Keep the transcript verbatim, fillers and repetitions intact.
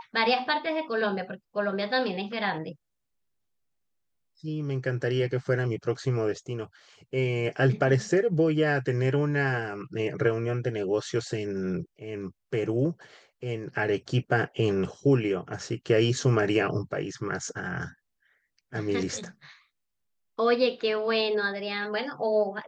varias partes de Colombia, porque Colombia también es grande. Sí, me encantaría que fuera mi próximo destino. Eh, al parecer voy a tener una eh, reunión de negocios en, en Perú, en Arequipa, en julio, así que ahí sumaría un país más a, a mi lista. Oye, qué bueno, Adrián. Bueno, o